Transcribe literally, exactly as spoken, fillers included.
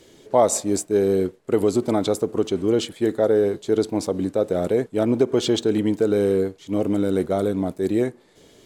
pas este prevăzut în această procedură și fiecare ce responsabilitate are. Ea nu depășește limitele și normele legale în materie.